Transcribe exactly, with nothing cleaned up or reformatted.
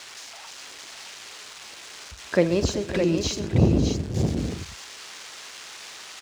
Конечно, конечно, конечно.